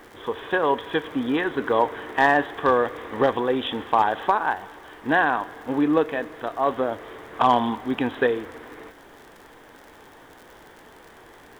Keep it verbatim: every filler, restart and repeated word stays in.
fulfilled fifty years ago as per Revelation five five. Now, when we look at the other, um, we can say,